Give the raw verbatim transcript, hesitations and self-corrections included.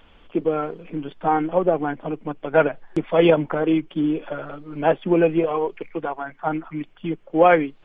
چې په هندستان او د افغانستان حکومت په ګډه دفاعي همکاري کې ناسي ولري او ترڅو د افغانستان امنیتي قواوي